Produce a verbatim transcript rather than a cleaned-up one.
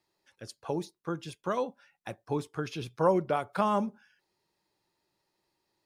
That's Post Purchase Pro at post purchase pro dot com.